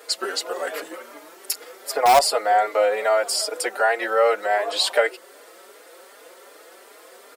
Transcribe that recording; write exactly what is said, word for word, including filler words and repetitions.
experience been like for you? It's been awesome, man, but, you know, it's it's a grindy road, man. Just got to